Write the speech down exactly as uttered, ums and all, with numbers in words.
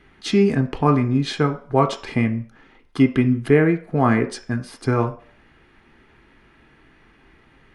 Chi and Polynesia watched him, keeping very quiet and still.